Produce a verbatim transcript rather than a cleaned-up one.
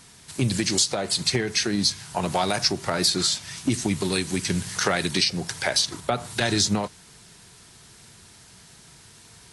individual states and territories on a bilateral basis if we believe we can create additional capacity. But that is not